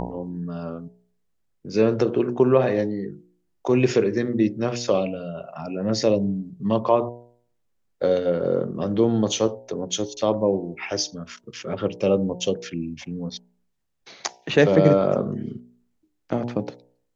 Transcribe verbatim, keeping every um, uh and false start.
هم زي ما انت بتقول، كل واحد يعني كل فرقتين بيتنافسوا على على مثلا مقعد. آه، عندهم ماتشات ماتشات صعبة وحاسمة في, في آخر ثلاث ماتشات في ال- في الموسم. ف شايف فكرة. اه اتفضل.